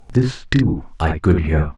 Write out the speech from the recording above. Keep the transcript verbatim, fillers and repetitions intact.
This too I could hear.